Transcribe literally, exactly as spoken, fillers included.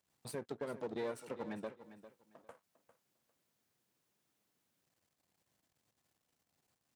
No sé, ¿tú qué me podrías recomendar?